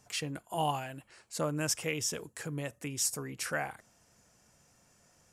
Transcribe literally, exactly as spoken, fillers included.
action on. So in this case, it would commit these three tracks.